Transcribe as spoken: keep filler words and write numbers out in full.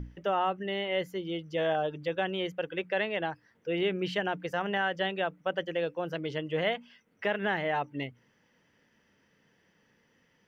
तो आपने ऐसे ये जगह नहीं है, इस पर क्लिक करेंगे ना तो ये मिशन आपके सामने आ जाएंगे, आपको पता चलेगा कौन सा मिशन जो है करना है आपने।